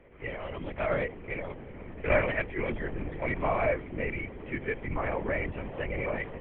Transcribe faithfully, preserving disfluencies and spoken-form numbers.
You know, and I'm like, all right, you know, so I only have two hundred twenty-five, maybe two hundred fifty mile range, I'm saying anyway,